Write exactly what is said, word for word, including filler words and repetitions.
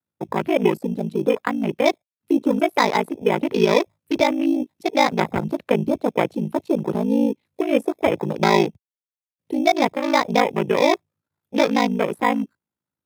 Có thể bổ sung trong chế độ ăn ngày Tết vì chúng rất giàu axit béo thiết yếu, vitamin, chất đạm và khoáng chất cần thiết cho quá trình phát triển của thai nhi cũng như sức khỏe của mẹ bầu. Thứ nhất là các loại đậu và đỗ. Đậu nành, đậu xanh.